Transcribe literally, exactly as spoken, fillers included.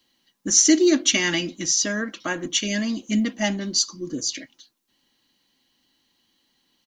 The City of Channing is served by the Channing Independent School District.